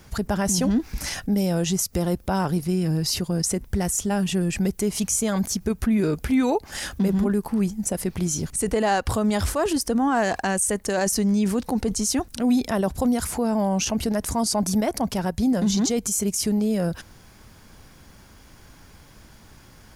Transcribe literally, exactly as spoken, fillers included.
préparation, mmh. mais euh, j'espérais pas arriver euh, sur euh, cette place-là. Je, je m'étais fixée un petit peu plus, euh, plus haut, mais mmh. pour le coup, oui, ça fait plaisir. C'était la première fois justement à, à, cette, à ce niveau de compétition ? Oui, alors première fois en championnat de France en dix mètres, en carabine. Mmh. J'ai déjà été sélectionnée... Euh,